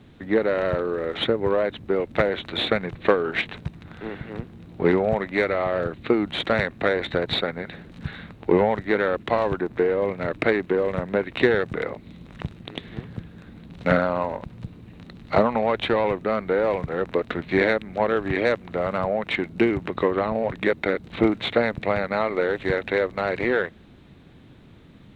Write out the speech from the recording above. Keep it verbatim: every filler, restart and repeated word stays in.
Get our uh, civil rights bill past the Senate first. Mm-hmm. We want to get our food stamp past that Senate. We want to get our poverty bill and our pay bill and our Medicare bill. Mm-hmm. Now, I don't know what y'all have done to Eleanor, but if you haven't, whatever you haven't done, I want you to do, because I want to get that food stamp plan out of there if you have to have night hearing.